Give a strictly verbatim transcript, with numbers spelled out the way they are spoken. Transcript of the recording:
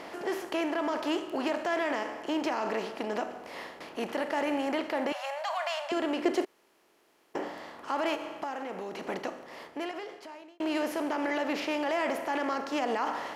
Business കേന്ദ്രമാക്കി ഉയർത്താനാണ് India ആഗ്രഹിക്കുന്നത്. ഇത്തരക്കാരെ നേരിൽ കണ്ട് എന്തുകൊണ്ട് ഇന്ത്യ ഒരു മികച്ച അവരെ പറഞ്ഞ് ബോധ്യപ്പെടുത്തും. നിലവിൽ ചൈനയും യു എസും തമ്മിലുള്ള വിഷയങ്ങളെ അടിസ്ഥാനമാക്കിയല്ല